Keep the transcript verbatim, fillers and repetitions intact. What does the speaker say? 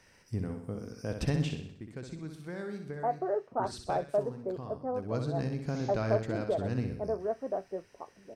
you know, uh, attention, because he was very, very respectful and calm. There wasn't any kind of diatribes or any of that.